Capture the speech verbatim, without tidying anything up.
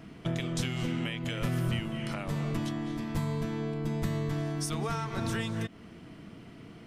looking to make a few pounds. So I'm a drinking